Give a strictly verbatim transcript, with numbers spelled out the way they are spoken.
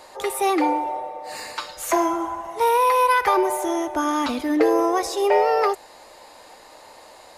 기세모 소레라가 모습 아래로 놓아 심어